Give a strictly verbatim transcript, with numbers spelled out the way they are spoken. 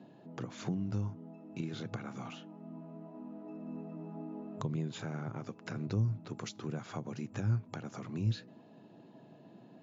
profundo y reparador. Comienza adoptando tu postura favorita para dormir